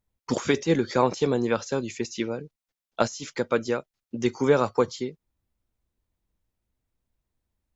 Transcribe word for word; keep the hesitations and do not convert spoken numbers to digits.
Pour fêter le quarantième anniversaire du festival, Asif Kapadia, découvert à Poitiers.